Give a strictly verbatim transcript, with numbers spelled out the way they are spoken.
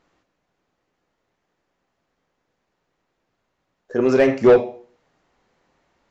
Kırmızı renk yok.